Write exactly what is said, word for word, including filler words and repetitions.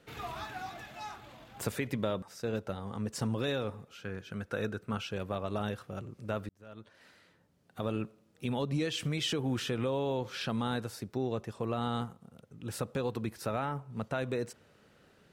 צפיתי בסרט המצמרר ש, שמתעד את מה שעבר עלייך ועל דוד ז"ל, אבל אם עוד יש מישהו שלא שמע את הסיפור, את יכולה לספר אותו בקצרה? מתי בעצם